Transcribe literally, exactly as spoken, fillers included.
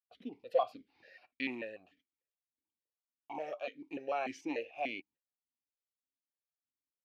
Cool, that's awesome. And my, and when I say, hey,